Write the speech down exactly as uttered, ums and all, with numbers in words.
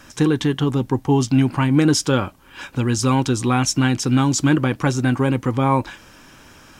hostility to the proposed new Prime Minister. The result is last night's announcement by President Rene Preval